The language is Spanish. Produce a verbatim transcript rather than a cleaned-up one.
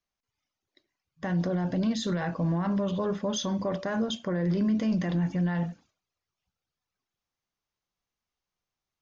Tanto la península como ambos golfos son cortados por el límite internacional.